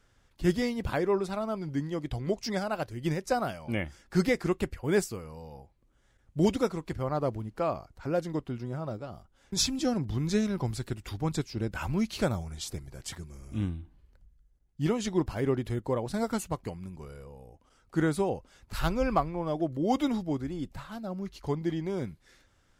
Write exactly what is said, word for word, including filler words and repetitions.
개개인이 바이럴로 살아남는 능력이 덕목 중에 하나가 되긴 했잖아요. 네. 그게 그렇게 변했어요. 모두가 그렇게 변하다 보니까 달라진 것들 중에 하나가 심지어는 문재인을 검색해도 두 번째 줄에 나무위키가 나오는 시대입니다. 지금은. 음. 이런 식으로 바이럴이 될 거라고 생각할 수밖에 없는 거예요. 그래서 당을 막론하고 모든 후보들이 다 나무위키 건드리는